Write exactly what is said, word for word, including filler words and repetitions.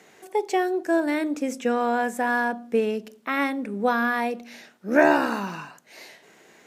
The jungle and his jaws are big and wide. Roar!